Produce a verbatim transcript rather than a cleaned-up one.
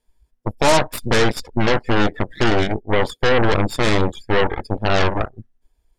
The flight-based Mercury Capri was fairly unchanged throughout its entire run.